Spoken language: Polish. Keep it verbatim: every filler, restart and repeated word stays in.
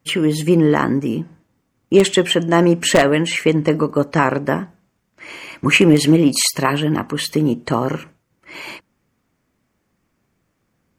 wróciły z Winlandii. Jeszcze przed nami przełęcz świętego Gotarda. Musimy zmylić straże na pustyni Tor.